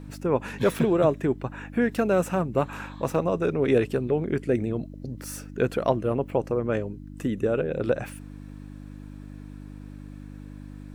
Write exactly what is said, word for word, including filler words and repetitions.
Det var. Jag förlorar alltihopa. Hur kan det ens hända? Och sen hade nog Erik en lång utläggning om odds. Jag tror aldrig han har pratat med mig om tidigare eller efter.